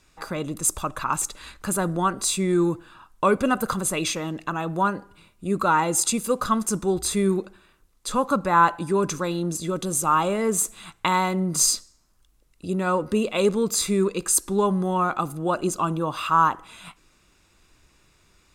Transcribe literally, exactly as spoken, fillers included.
created this podcast because I want to open up the conversation and I want you guys to feel comfortable to talk about your dreams, your desires, and, you know, be able to explore more of what is on your heart.